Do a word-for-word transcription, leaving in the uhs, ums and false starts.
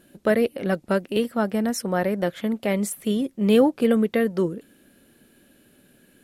બપોરે લગભગ એક વાગ્યાના સુમારે દક્ષિણ કેન્સથી નેવું કિલોમીટર દૂર